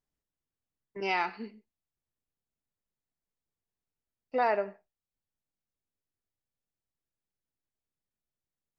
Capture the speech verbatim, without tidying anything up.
Ya, claro.